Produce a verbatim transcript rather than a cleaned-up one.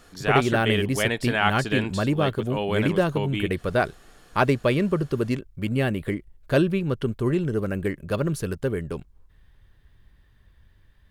புகையிலான எரிசக்தி நாட்டில் மலிவாகவும் எளிதாகவும் கிடைப்பதால் அதை பயன்படுத்துவதில் விஞ்ஞானிகள், கல்வி மற்றும் தொழில் நிறுவனங்கள் கவனம் செலுத்த வேண்டும்.